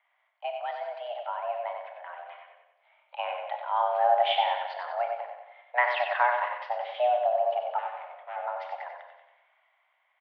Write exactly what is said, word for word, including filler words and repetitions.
It was indeed a body of men from Nottingham, and although the sheriff was not with them, Master Carfax and a few of the Lincoln barmen were amongst the company.